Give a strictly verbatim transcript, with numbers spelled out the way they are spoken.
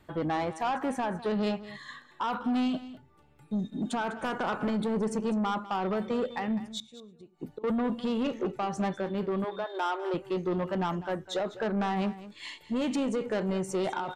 देना है। साथ ही साथ जो है आपने साथ साथ आपने जो है जैसे कि माँ पार्वती एंड शिव जी की दोनों की ही उपासना करनी, दोनों का नाम लेके दोनों का नाम का जप करना है। ये चीजें करने से आप